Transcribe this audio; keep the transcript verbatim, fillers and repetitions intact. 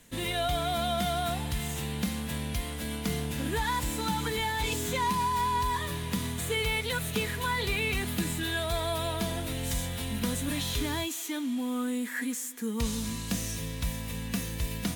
Возвращайся, мой Христос.